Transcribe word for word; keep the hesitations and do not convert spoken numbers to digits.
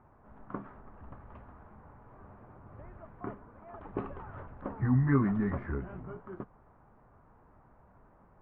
Humiliation.